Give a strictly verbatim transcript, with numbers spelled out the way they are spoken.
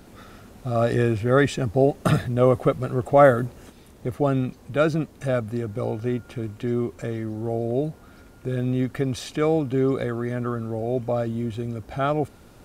uh, is very simple, no equipment required. If one doesn't have the ability to do a roll, then you can still do a reenter and roll by using the paddle